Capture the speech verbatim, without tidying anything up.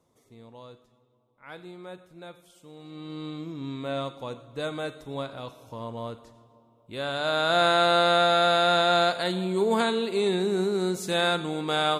علمت نفس ما قدمت وأخرت. يا أيها الإنسان ما